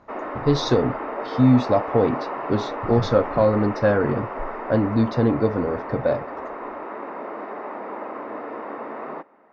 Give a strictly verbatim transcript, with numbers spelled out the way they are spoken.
His son, Hugues Lapointe, was also a parliamentarian and lieutenant governor of Quebec.